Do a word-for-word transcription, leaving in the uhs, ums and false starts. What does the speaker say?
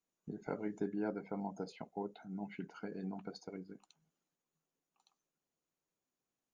Il fabrique des bières de fermentation haute, non filtrées et non pasteurisées.